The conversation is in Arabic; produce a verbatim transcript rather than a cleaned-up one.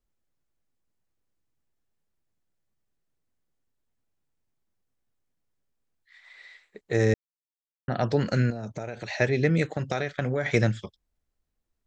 آه، أنا أظن أن طريق الحرير لم يكن طريقا واحدا فقط.